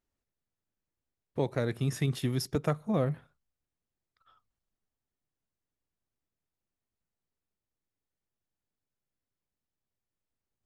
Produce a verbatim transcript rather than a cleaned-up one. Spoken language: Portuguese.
Pô, cara, que incentivo espetacular.